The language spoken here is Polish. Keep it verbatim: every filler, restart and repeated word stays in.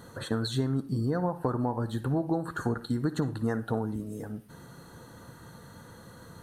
Podniosła się z ziemi i jęła formować długą w czwórki wyciągniętą linię.